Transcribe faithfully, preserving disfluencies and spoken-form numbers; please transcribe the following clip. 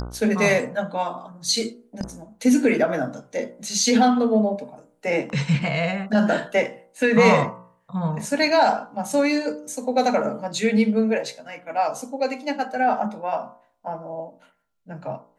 それで、あなんか、あの、し、なんつうの、手作りダメなんだって。市販のものとかって、あ。へえ。なんだって。それで、ああ。それが、まあそういう、そこがだから、まあじゅうにんぶんぐらいしかないから、そこができなかったら、あとは、あの、なんか、